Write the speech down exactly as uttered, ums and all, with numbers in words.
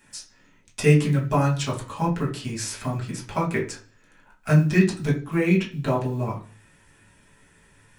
taking a bunch of copper keys from his pocket, undid the great double lock.